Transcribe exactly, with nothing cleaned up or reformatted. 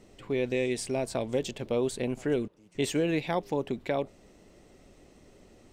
where there is lots of vegetables and fruit. It's really helpful to go